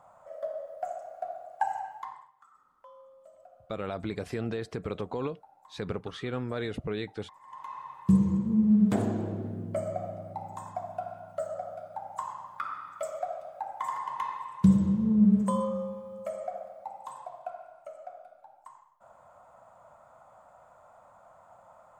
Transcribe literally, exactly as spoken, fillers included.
Para la aplicación de este protocolo, se propusieron varios proyectos.